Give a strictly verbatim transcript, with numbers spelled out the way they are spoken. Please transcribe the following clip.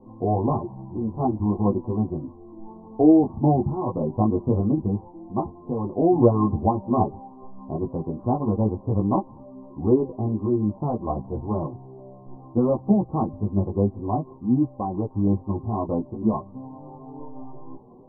or light in time to avoid a collision. All small powerboats under seven meters must show an all-round white light, and if they can travel at over seven knots, red and green sidelights as well. There are four types of navigation lights used by recreational powerboats and yachts.